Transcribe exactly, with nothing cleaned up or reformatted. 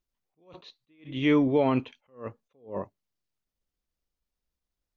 What did you want her for?